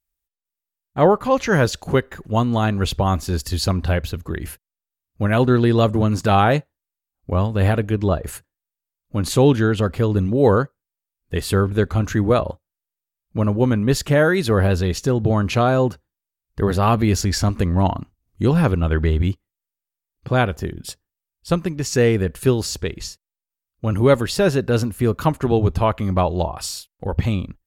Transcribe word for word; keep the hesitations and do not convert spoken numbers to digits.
Our culture has quick, one-line responses to some types of grief. When elderly loved ones die, well, they had a good life. When soldiers are killed in war, they served their country well. When a woman miscarries or has a stillborn child, there was obviously something wrong. You'll have another baby. Platitudes. Something to say that fills space. When whoever says it doesn't feel comfortable with talking about loss or pain.